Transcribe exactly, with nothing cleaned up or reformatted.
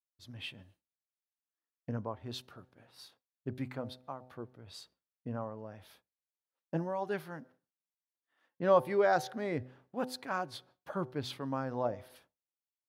His mission and about His purpose. It becomes our purpose in our life. And we're all different. You know, if you ask me, what's God's purpose for my life?